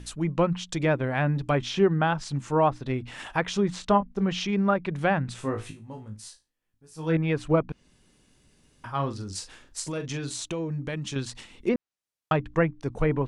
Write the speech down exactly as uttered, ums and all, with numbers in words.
we bunched together and, by sheer mass and ferocity, actually stopped the machine-like advance for a few moments. Miscellaneous weapons, houses, sledges, stone benches, in might break the Quabos